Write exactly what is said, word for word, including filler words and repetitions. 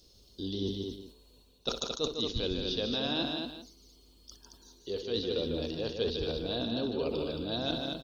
لتقتطف الجماع. يا فجرنا يا فجرنا نور لنا